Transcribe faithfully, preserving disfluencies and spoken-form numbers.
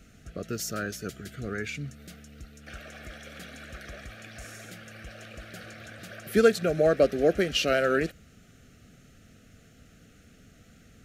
about this size to have good coloration. If you'd like to know more about the Warpaint Shiner or anything